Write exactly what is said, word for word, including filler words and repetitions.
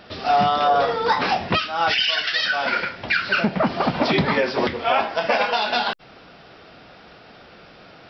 Uh, no, I told somebody. G P S with the phone.